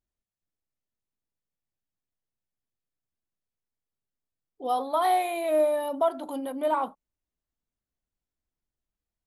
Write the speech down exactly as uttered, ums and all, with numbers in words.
والله برضو كنا بنلعب